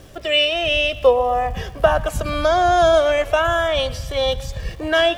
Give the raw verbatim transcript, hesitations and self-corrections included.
Three, four, buckle some more, five, six, night